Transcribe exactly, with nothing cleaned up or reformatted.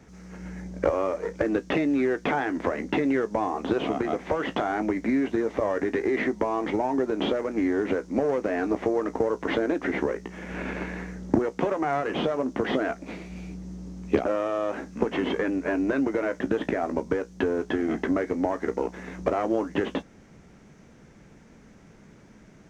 uh, in the ten-year time frame, ten-year bonds. This will be the first time we've used the authority to issue bonds longer than seven years at more than the four and a quarter percent interest rate. We'll put them out at seven percent. Yeah. Uh, which is, and, and then we're going to have to discount them a bit uh, to, to make them marketable. But I want just